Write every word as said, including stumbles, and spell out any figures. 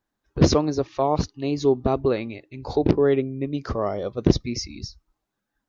The song is a fast, nasal babbling incorporating mimicry of other species.